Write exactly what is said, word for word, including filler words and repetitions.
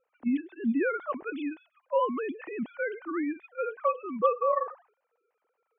These Indian companies all maintain factories at Cox's Bazar.